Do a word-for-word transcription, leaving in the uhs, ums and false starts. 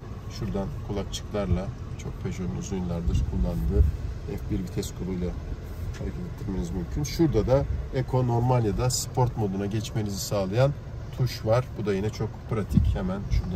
Şuradan kulakçıklarla çok Peugeot'un uzun yıllardır kullandığı F bir vites koluyla hareket ettirmeniz mümkün. Şurada da Eco, normal ya da sport moduna geçmenizi sağlayan tuş var. Bu da yine çok pratik. Hemen şuradan